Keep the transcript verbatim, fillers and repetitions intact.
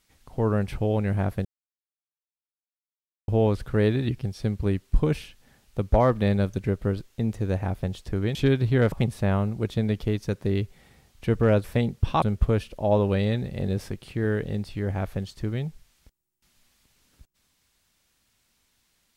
quarter inch hole in your half inch. The hole is created, you can simply push the barbed end of the drippers into the half inch tubing. You should hear a faint sound which indicates that the dripper has faint popped and pushed all the way in and is secure into your half inch tubing.